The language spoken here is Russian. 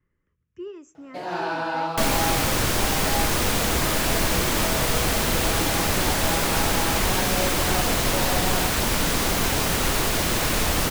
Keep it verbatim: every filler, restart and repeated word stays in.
Песня.